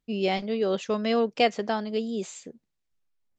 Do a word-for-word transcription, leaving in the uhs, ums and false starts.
语言就有时候没有 get 到那个意思。